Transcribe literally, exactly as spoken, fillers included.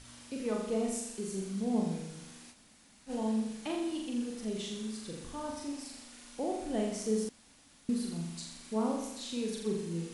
If your guest is in mourning, decline any invitations to parties or places you want whilst she is with you.